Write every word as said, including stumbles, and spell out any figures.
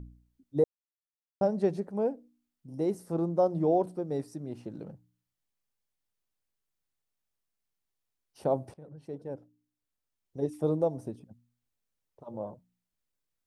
Leyla'dan cacık mı? Lay's fırından yoğurt ve mevsim yeşilli mi? Şampiyonu şeker. Lay's fırından mı seçiyorsun? Tamam.